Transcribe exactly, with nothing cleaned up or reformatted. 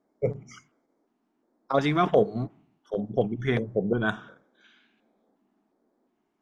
เอาจริงว่าผมผมผมมีเพลงของผมด้วยนะ